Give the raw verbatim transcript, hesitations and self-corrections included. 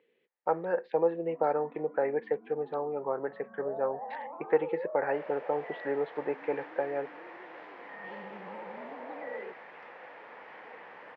अब मैं समझ भी नहीं पा रहा हूँ कि मैं प्राइवेट सेक्टर में जाऊँ या गवर्नमेंट सेक्टर में जाऊँ। एक तरीके से पढ़ाई करता हूँ तो सिलेबस को देख के लगता है यार